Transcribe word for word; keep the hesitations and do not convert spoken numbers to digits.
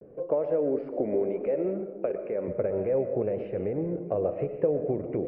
Cosa us comuniquem perquè en prengueu coneixement a l'efecte oportú.